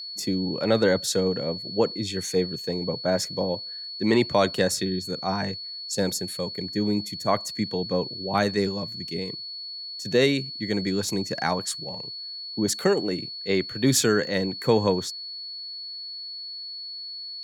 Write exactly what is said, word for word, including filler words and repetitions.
to another episode of What is Your Favorite Thing About Basketball, the mini podcast series that I, Samson Folk, am doing to talk to people about why they love the game. Today, you're going to be listening to Alex Wong, who is currently a producer and co-host